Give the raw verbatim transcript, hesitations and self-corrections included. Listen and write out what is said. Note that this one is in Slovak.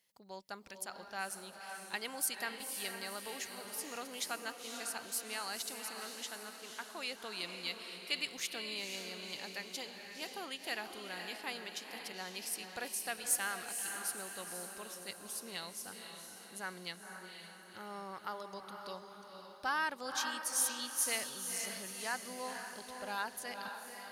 Bol tam predsa otáznik a nemusí tam byť jemne, lebo už musím rozmýšľať nad tým, že sa usmial a ešte musím rozmýšľať nad tým, ako je to jemne, kedy už to nie je jemne. A takže je to literatúra, nechajme čitateľa, nech si predstaví sám, aký úsmev to bol, proste usmial sa za mňa. Uh, alebo tuto. Pár vlčíc síce zhliadlo od práce a